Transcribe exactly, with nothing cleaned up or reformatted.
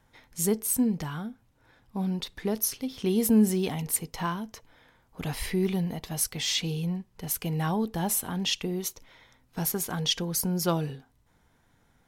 sitzen da und plötzlich lesen sie ein Zitat oder fühlen etwas geschehen, das genau das anstößt, was es anstoßen soll.